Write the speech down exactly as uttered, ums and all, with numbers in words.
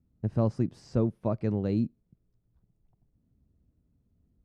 I fell asleep so fucking late.